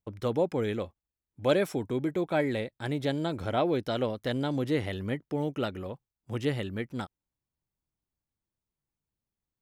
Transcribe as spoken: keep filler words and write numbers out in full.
धबधबो पळयलो. बरे फोटो बिटो काडले आनी जेन्ना घरा वयतालों तेन्ना म्हजें हॅल्मेट पळोवंक लागलों, म्हजें हॅल्मेट ना.